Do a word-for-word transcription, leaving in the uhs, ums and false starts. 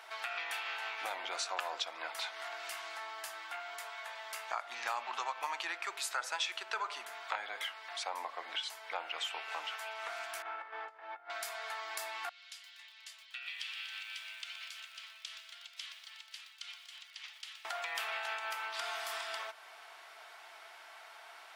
Ben biraz hava alacağım Nihat. Ya illa burada bakmama gerek yok. İstersen şirkette bakayım. Hayır hayır. Sen bakabilirsin. Ben biraz soluklanacağım.